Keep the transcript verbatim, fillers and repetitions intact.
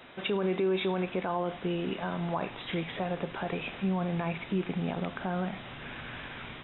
What you want to do is you want to get all of the um, white streaks out of the putty. You want a nice even yellow color.